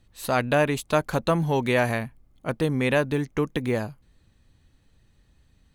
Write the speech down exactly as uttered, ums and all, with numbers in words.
ਸਾਡਾ ਰਿਸ਼ਤਾ ਖ਼ਤਮ ਹੋ ਗਿਆ ਹੈ ਅਤੇ ਮੇਰਾ ਦਿਲ ਟੁੱਟ ਗਿਆ।